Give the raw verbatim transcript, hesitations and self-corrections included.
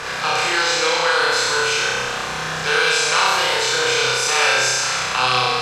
appears nowhere in Scripture. There is nothing in Scripture that says, um,